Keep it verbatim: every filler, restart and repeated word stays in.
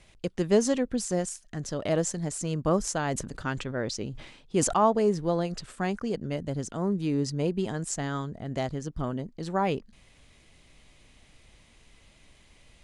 If the visitor persists until Edison has seen both sides of the controversy, he is always willing to frankly admit that his own views may be unsound and that his opponent is right.